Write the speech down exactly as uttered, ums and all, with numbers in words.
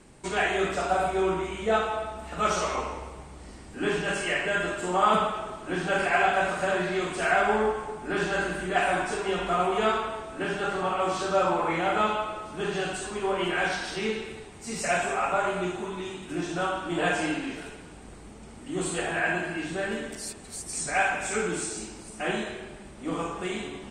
الاجتماعية والثقافية والبيئية إحدى عشر عضو، لجنة إعداد التراب، لجنة العلاقات الخارجية والتعاون، لجنة الفلاحة والتنمية القروية، لجنة المرأة والشباب والرياضة، لجنة التكوين وإنعاش التشغيل، تسعة أعضاء لكل لجنة من هذه اللجنة، ليصبح العدد الإجمالي تسعة وستين، أي يغطي